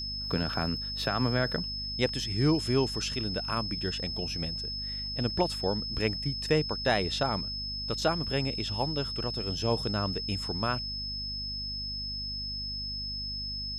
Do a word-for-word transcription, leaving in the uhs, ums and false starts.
kunnen gaan samenwerken. Je hebt dus heel veel verschillende aanbieders en consumenten. En een platform brengt die twee partijen samen. Dat samenbrengen is handig doordat er een zogenaamde informatie